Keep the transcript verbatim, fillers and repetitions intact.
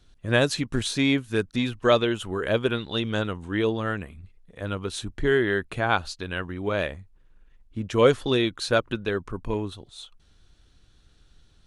And as he perceived that these brothers were evidently men of real learning, and of a superior caste in every way, he joyfully accepted their proposals.